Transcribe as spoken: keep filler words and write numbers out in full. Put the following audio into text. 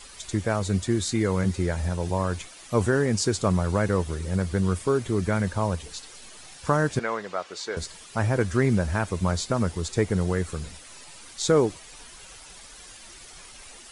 two thousand two C O N T. I have a large ovarian cyst on my right ovary and have been referred to a gynecologist. Prior to knowing about the cyst, I had a dream that half of my stomach was taken away from me. So,